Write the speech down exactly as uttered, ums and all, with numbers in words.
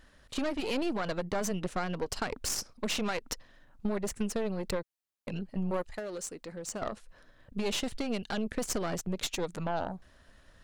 She might be any one of a dozen definable types, or she might, more disconcertingly to her companion, and more perilously to herself, be a shifting and uncrystallized mixture of them all.